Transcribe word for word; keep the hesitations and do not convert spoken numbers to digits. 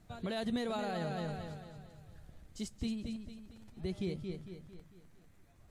बड़े अजमेर वाला आया चिश्ती देखिए